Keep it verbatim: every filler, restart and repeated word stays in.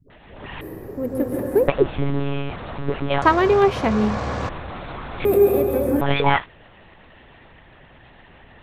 たまりましたね。これだ。